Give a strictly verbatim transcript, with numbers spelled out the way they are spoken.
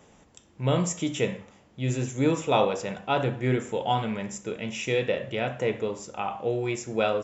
Mum's Kitchen uses real flowers and other beautiful ornaments to ensure that their tables are always well